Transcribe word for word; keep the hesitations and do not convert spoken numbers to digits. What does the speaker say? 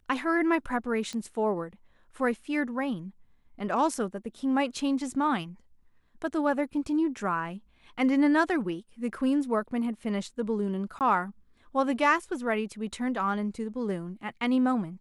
I hurried my preparations forward, for I feared rain, and also that the king might change his mind. But the weather continued dry, and in another week the queen's workmen had finished the balloon and car, while the gas was ready to be turned on into the balloon at any moment.